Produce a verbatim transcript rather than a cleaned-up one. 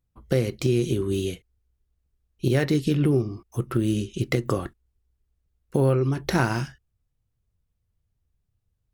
maber tye i wiye. Yadi ki lum otwi ite got. Pol matar